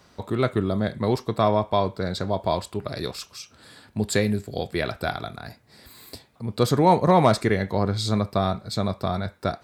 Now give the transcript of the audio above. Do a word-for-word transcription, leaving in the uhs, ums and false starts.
Kyllä, kyllä. Me, me uskotaan vapauteen, se vapaus tulee joskus, mutta se ei nyt ole vielä täällä näin. Mutta tuossa ruomaiskirjeen kohdassa sanotaan, sanotaan, että